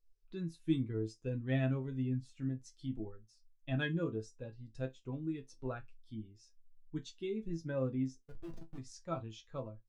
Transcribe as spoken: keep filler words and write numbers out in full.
Captain's fingers then ran over the instrument's keyboards, and I noticed that he touched only its black keys, which gave his melodies a distinctly Scottish color.